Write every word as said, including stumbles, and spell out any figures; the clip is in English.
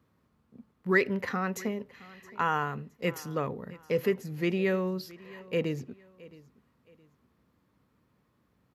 written content, um, it's lower. If it's videos, it is